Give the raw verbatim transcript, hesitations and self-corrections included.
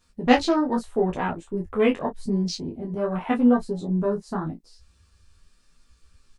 The battle was fought out with great obstinacy, and there were heavy losses on both sides.